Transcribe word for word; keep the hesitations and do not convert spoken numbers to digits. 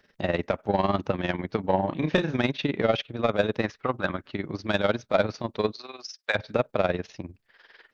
É, Itapuã também é muito bom. Infelizmente, eu acho que Vila Velha tem esse problema, que os melhores bairros são todos os perto da praia, assim.